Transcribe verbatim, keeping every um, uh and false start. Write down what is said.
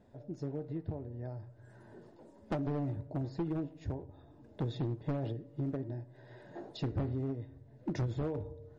这个地图里呀，把那公司用处都是偏是因为呢，就可以住宿